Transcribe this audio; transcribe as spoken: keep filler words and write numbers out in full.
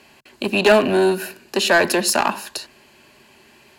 If you don't move, the shards are soft.